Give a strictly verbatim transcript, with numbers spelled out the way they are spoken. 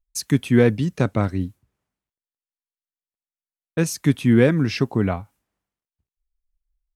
Est-ce que tu habites à Paris? Est-ce que tu aimes le chocolat?